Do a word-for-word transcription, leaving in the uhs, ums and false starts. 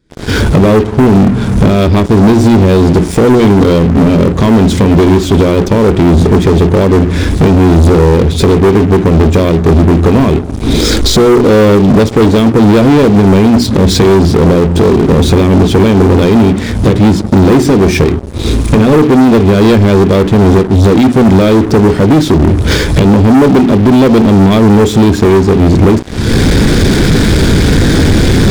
about whom uh, Hafiz Mizzi has the following uh, uh, comments from various Rijal authorities, which has recorded in his uh, celebrated book on Rijal, Tahzib al-Kamal. So, uh, that's for example, Yahya ibn Ma'in uh, says about uh, Salam ibn Sulaym al-Madaini that he's laysa b'shay. Another opinion that Yahya has about him is that Za'ifun la yuttabu hadithuhu. And Muhammad bin Abdullah bin Ammar al-Musli says that he's laysa